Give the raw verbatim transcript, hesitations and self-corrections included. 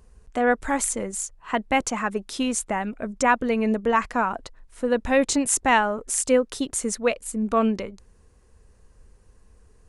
Their oppressors had better have accused them of dabbling in the black art, for the potent spell still keeps his wits in bondage.